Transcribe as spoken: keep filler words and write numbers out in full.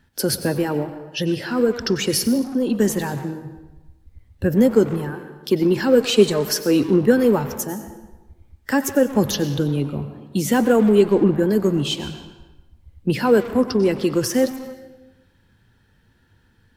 co sprawiało, że Michałek czuł się smutny i bezradny. Pewnego dnia, kiedy Michałek siedział w swojej ulubionej ławce, Kacper podszedł do niego i zabrał mu jego ulubionego misia. Michałek poczuł, jak jego serce